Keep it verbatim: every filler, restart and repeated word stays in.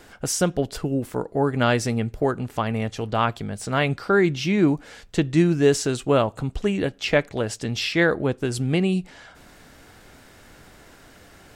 a simple tool for organizing important financial documents. And I encourage you to do this as well. Complete a checklist and share it with as many